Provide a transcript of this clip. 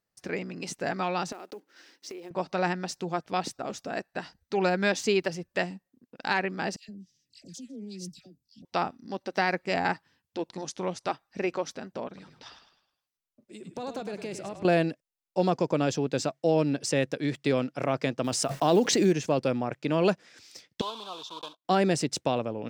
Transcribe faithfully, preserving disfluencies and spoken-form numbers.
streamingista ja me ollaan saatu siihen kohta lähemmäs tuhat vastausta, että tulee myös siitä sitten äärimmäisen mutta, mutta tärkeää tutkimustulosta rikosten torjuntaa. Palataan vielä Case Appleen. Oma kokonaisuutensa on se, että yhtiö on rakentamassa aluksi Yhdysvaltojen markkinoille toiminnallisuuden iMessage-palveluun.